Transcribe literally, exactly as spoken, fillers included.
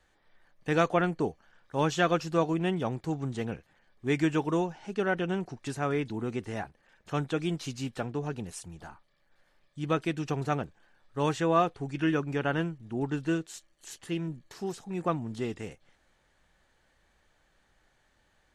백악관은 또 러시아가 주도하고 있는 영토 분쟁을 외교적으로 해결하려는 국제사회의 노력에 대한 전적인 지지 입장도 확인했습니다. 이 밖에 두 정상은 러시아와 독일을 연결하는 노르드 스트림 투 송유관 문제에 대해